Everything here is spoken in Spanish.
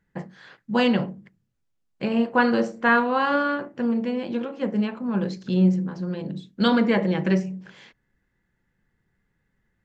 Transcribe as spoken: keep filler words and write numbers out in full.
Bueno, eh, cuando estaba, también tenía, yo creo que ya tenía como los quince más o menos. No, mentira, tenía trece.